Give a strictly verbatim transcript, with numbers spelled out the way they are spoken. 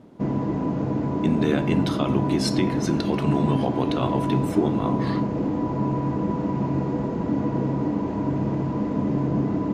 In der Intralogistik sind autonome Roboter auf dem Vormarsch.